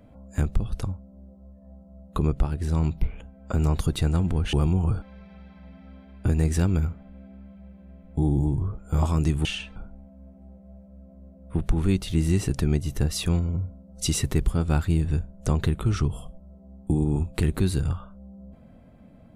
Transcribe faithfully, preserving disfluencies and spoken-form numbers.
importants, comme par exemple un entretien d'embauche ou amoureux, un examen ou un rendez-vous. Vous pouvez utiliser cette méditation si cette épreuve arrive dans quelques jours ou quelques heures.